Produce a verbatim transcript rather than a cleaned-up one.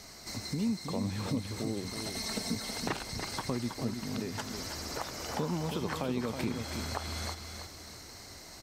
民家のようなところを入り込んで、これもうちょっと帰りがけ。